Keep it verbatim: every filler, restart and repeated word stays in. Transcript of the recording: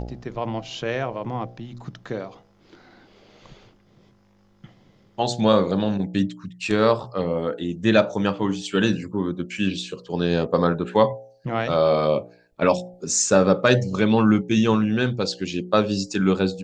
qui était vraiment cher, vraiment un pays coup de cœur? Je pense, moi, vraiment, mon pays de coup de cœur, euh, et dès la première fois où j'y suis allé, du coup, depuis, j'y suis retourné euh, pas mal de fois. Ouais. Euh, alors, ça va pas être vraiment le pays en lui-même parce que j'ai pas visité le reste du